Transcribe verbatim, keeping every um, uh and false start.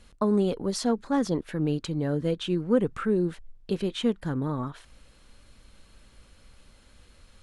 only it was so pleasant for me to know that you would approve if it should come off.